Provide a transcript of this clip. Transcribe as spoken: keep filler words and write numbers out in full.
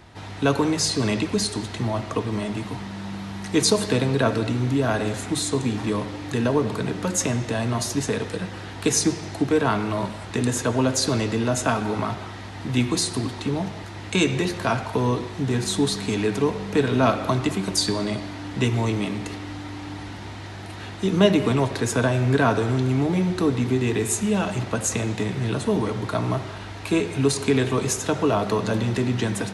la connessione di quest'ultimo al proprio medico. Il software è in grado di inviare il flusso video della webcam del paziente ai nostri server, che si occuperanno dell'estrapolazione della sagoma di quest'ultimo e del calcolo del suo scheletro per la quantificazione dei movimenti. Il medico inoltre sarà in grado in ogni momento di vedere sia il paziente nella sua webcam che lo scheletro estrapolato dall'intelligenza artificiale.